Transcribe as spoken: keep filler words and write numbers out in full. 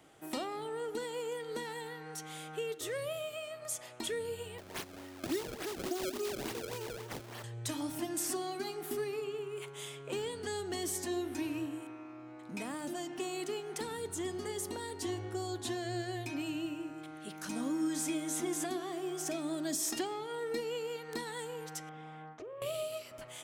Faraway land, he dreams, dreams. Dolphins soaring free in the mystery, navigating tides in this magical journey. He closes his eyes on a star.